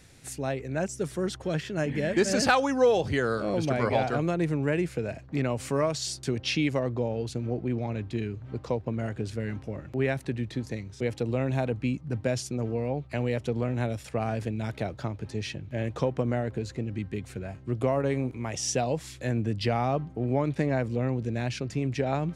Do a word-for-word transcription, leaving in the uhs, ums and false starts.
flight, and that's the first question I get. This man. is how we roll here, oh Mister Berhalter. I'm not even ready for that. You know, for us to achieve our goals and what we want to do, the Copa America is very important. We have to do two things. We have to learn how to beat the best in the world, and we have to learn how to thrive in knockout competition. And Copa America is going to be big for that. Regarding myself and the job, one thing I've learned with the national team job